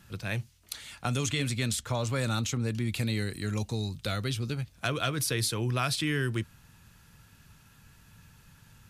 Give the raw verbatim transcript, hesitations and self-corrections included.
at a time. And those games against Causeway and Antrim, they'd be kind of your, your local derbies, would they be? I, I would say so. Last year we